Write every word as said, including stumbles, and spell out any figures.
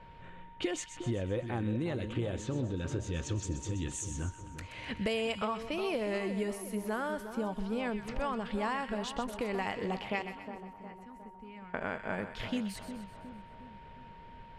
Qu'est-ce qui avait amené à la création de l'association Cynthia il y a six ans? Bien, en fait, euh, il y a six ans, si on revient un petit peu en arrière, je pense que la, la création, c'était un, un cri du